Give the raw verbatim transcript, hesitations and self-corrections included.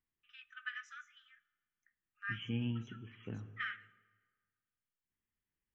Fiquei trabalhar sozinha, mas Gente do céu.